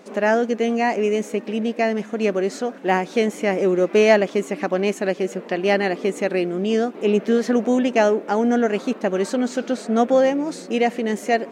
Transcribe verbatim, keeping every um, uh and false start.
que tenga evidencia clínica de mejoría. Por eso las agencias europeas, la agencia japonesa, la agencia australiana, la agencia Reino Unido, el Instituto de Salud Pública aún no lo registra. Por eso nosotros no podemos ir a financiar